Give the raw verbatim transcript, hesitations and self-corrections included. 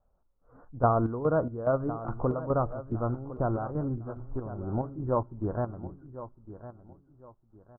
Da allora Jerry ha collaborato attivamente alla realizzazione di molti giochi di Remedy.